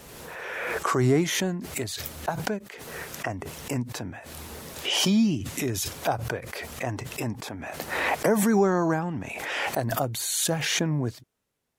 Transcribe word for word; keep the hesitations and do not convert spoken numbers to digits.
Creation is epic and intimate. He is epic and intimate. Everywhere around me, an obsession with